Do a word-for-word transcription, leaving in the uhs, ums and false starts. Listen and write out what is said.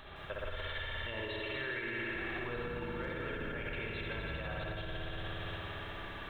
and is carried with regular crankcase vent gaskets.